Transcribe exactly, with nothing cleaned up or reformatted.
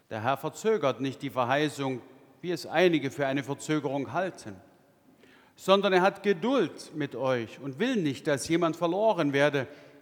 Der Herr verzögert nicht die Verheißung, wie es einige für eine Verzögerung halten, sondern er hat Geduld mit euch und will nicht, dass jemand verloren werde,